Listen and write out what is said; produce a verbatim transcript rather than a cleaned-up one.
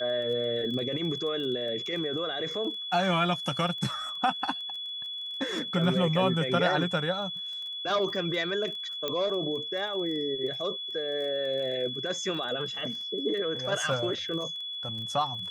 المجانين بتوع الكيمياء دول، عارفهم؟ ايوه انا افتكرت. كنا احنا بنقعد نتريق عليه تريقه. لا وكان بيعمل لك تجارب وبتاع ويحط بوتاسيوم على مش عارف ايه ويتفرقع في وشه. كان صعب